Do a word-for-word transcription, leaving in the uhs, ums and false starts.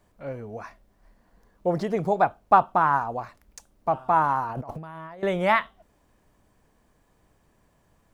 เออว่ะผมคิดถึงพวกแบบป่าป่าว่ะป่าป่าดอกไม้อะไรเงี้ย